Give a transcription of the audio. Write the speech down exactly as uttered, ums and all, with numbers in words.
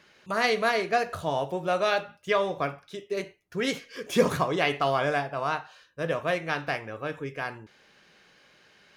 ไม่ไม่ก็ขอปุ๊บแล้วก็เที่ยวก่อนคิดเอ้ยทุยเที่ยวเขาใหญ่ต่อนั่นแหละแต่ว่าแล้วเดี๋ยวค่อยงานแต่งเดี๋ยวค่อยคุยกัน